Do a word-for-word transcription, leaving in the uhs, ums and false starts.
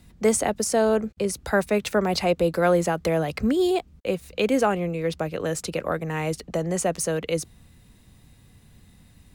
This episode is perfect for my type A girlies out there like me. If it is on your New Year's bucket list to get organized, then this episode is